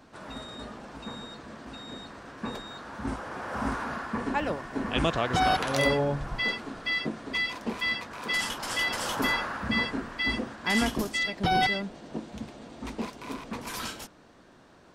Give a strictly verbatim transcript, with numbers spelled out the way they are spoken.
Hallo. Einmal Tageskarte. Hallo. Einmal Kurzstrecke bitte.